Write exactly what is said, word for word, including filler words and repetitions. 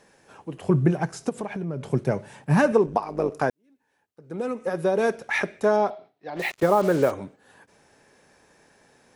وتدخل بالعكس تفرح لما دخلتها. هذا البعض القليل قدمنا لهم اعذارات حتى يعني احتراما لهم.